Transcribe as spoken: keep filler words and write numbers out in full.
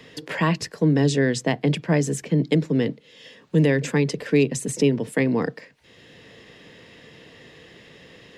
Practical measures that enterprises can implement when they're trying to create a sustainable framework.